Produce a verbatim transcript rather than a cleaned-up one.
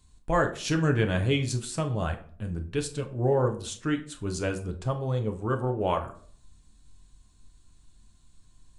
Park shimmered in a haze of sunlight, and the distant roar of the streets was as the tumbling of river water.